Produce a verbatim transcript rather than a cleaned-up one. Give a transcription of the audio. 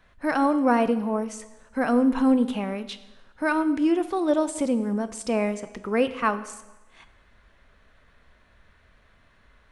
Her own riding horse, her own pony carriage, her own beautiful little sitting room upstairs at the great house.